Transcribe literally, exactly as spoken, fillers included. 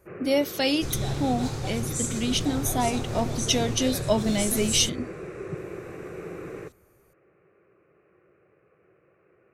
Their faith home is the traditional site of the church's organization.